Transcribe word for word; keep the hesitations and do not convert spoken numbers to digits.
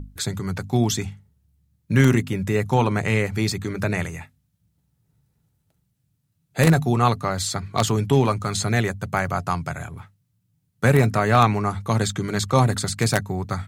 yhdeksänkymmentäkuusi, Nyyrikintie kolme E viisikymmentäneljä. Heinäkuun alkaessa asuin Tuulan kanssa neljättä päivää Tampereella. Perjantai-aamuna kahdeskymmeneskahdeksas kesäkuuta